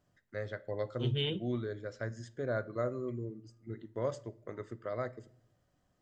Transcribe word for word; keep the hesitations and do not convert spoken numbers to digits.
né? Já coloca no Uhum. cooler, já sai desesperado. Lá no, no- no- em Boston, quando eu fui pra lá, que eu